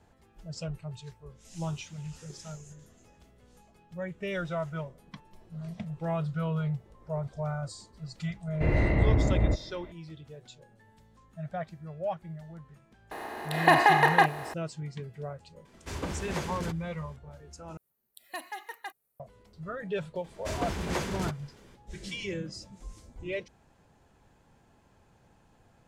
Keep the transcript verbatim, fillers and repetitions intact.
My son comes here for lunch when he spends time with me. Right there is our building. Right? The Broad's building, Broad Class, this gateway. It looks like it's so easy to get to. And in fact, if you're walking, it would be. And it's not so easy to drive to. It's in Harmon Meadow, but it's on a... It's very difficult for us to find. The key is the entry.